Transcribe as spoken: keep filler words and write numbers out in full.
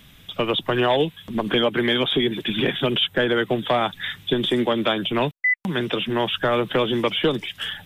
l'estat espanyol vam tenir la primera i la seguim tinguent doncs, gairebé com fa cent cinquanta anys, no? Mentre no es acaben de fer les inversions